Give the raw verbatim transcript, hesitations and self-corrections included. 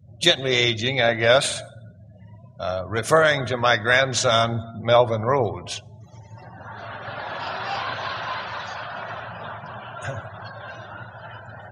gently aging, I guess, uh, referring to my grandson, Melvin Rhodes.